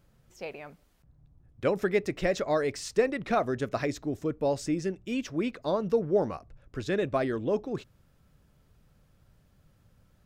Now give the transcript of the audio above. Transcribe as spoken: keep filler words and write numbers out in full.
Stadium. Don't forget to catch our extended coverage of the high school football season each week on The Warm-Up, presented by your local